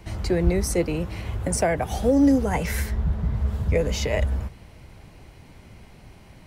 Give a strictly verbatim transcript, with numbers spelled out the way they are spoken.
to a new city and started a whole new life. You're the shit.